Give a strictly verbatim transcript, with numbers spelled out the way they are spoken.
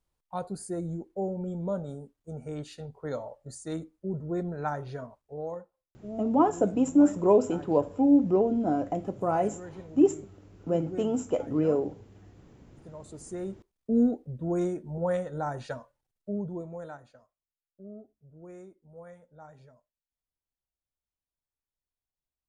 Or to say you owe me money in Haitian Creole, you say ou dwem l'argent, or. And once a business grows into a full-blown uh, enterprise, this when things get real. You can also say ou dwe moi l'argent, ou dwe moi l'argent, ou dwe moi l'argent.